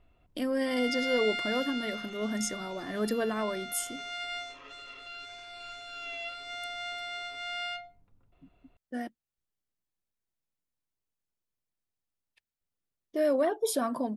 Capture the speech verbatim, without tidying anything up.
因为就是我朋友他们有很多很喜欢玩，然后就会拉我一起。对，对，我也不喜欢恐